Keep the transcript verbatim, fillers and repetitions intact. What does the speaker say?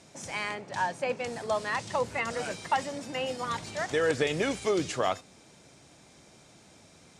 And uh, Sabin Lomat, co-founders of Cousins Maine Lobster. There is a new food truck